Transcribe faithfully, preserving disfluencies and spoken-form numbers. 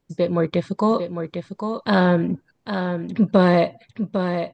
a bit more difficult, a bit more difficult. Um, um, but but